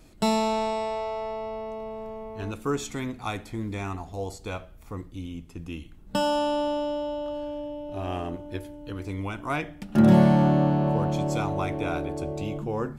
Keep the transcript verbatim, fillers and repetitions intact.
And the first string I tune down a whole step from E to D. Um, if everything went right, the chord should sound like that. It's a D chord.